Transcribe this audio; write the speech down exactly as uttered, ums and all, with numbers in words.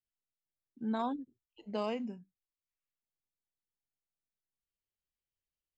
Não, que doido.